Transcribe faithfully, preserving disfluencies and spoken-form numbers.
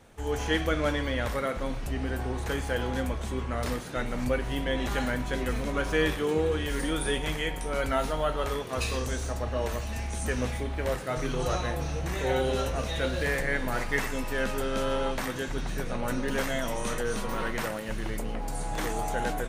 वो शेप बनवाने में यहाँ पर आता हूँ। ये मेरे दोस्त का ही सैलून है, मकसूद नाम है उसका। नंबर भी मैं नीचे मेंशन कर दूँगा। वैसे जो ये वीडियोस देखेंगे नाज़ाबाद वालों को ख़ासतौर पे इसका पता होगा कि मकसूद के पास काफ़ी लोग आते हैं। तो अब चलते हैं मार्केट, क्योंकि अब मुझे कुछ सामान भी लेना है और तुम्हारा की दवाइयाँ भी लेनी है। तो चलते